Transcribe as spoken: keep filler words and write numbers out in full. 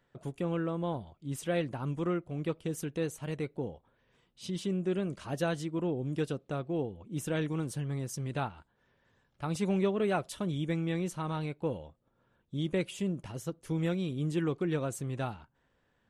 국경을 넘어 이스라엘 남부를 공격했을 때 살해됐고 시신들은 가자 지구로 옮겨졌다고 이스라엘군은 설명했습니다. 당시 공격으로 약 천이백 명이 사망했고 이백오십이 명이 인질로 끌려갔습니다.